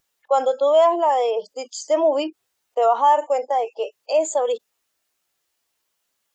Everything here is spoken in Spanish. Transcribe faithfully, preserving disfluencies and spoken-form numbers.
Cuando tú veas la de Stitch the Movie, te vas a dar cuenta de que esa original